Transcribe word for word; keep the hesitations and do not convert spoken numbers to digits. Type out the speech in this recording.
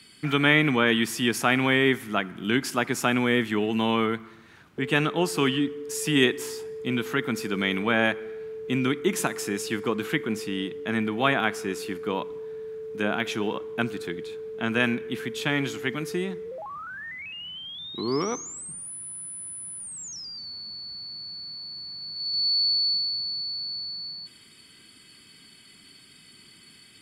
domain where you see a sine wave, like looks like a sine wave, you all know. We can also see it in the frequency domain, where in the x-axis you've got the frequency, and in the y-axis you've got the actual amplitude. And then if we change the frequency, whoop,